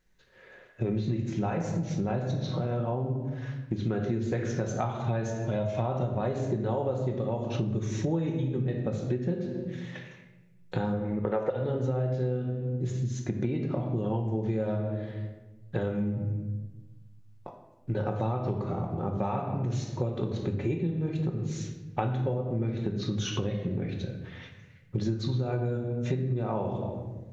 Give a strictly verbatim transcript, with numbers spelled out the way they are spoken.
Wir müssen nichts leisten, es ist ein leistungsfreier Raum. Wie es in Matthäus sechs, Vers acht heißt, euer Vater weiß genau, was ihr braucht, schon bevor ihr ihn um etwas bittet. Ähm, und auf der anderen Seite ist das Gebet auch ein Raum, wo wir ähm, eine Erwartung haben. Erwarten, dass Gott uns begegnen möchte, uns antworten möchte, zu uns sprechen möchte. Und diese Zusage finden wir auch